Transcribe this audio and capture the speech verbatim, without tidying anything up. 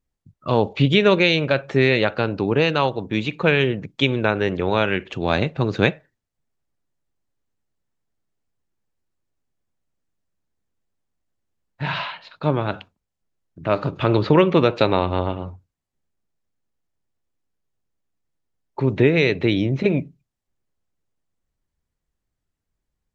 어, 비긴 어게인 같은 약간 노래 나오고 뮤지컬 느낌 나는 영화를 좋아해? 평소에? 야, 잠깐만. 나 아까 방금 소름 돋았잖아. 그거 내, 내 인생,